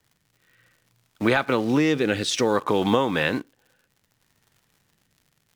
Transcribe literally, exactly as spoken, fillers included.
We happen to live in a historical moment